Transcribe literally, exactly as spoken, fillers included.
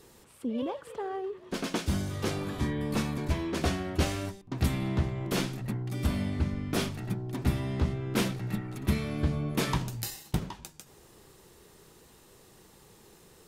See you next time.